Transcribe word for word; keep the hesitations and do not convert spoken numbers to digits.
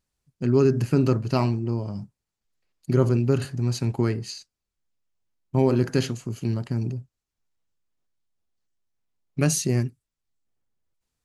الواد الديفندر بتاعهم اللي هو جرافنبرخ ده مثلا كويس، هو اللي اكتشفه في المكان ده. بس يعني